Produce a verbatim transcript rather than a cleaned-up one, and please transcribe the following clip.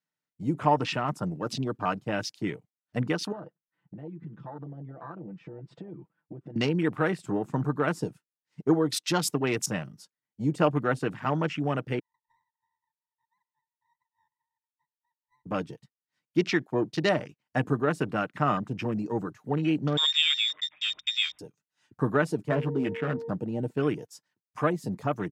You call the shots on what's in your podcast queue. And guess what? Now you can call them on your auto insurance too with the Name Your Price tool from Progressive. It works just the way it sounds. You tell Progressive how much you want to pay. Budget. Get your quote today at progressive dot com to join the over twenty-eight million. Progressive Casualty Insurance Company and Affiliates. Price and coverage.